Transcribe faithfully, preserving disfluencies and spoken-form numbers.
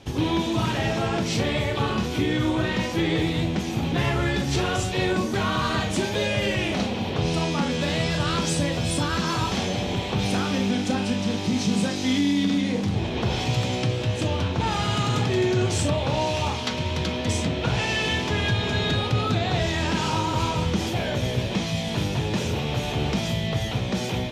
Whatever shame on you and me, America's new bride to me. Don't worry, babe, I'm safe and sound. Down in the dungeon, your teachers and me. Don't I love you so?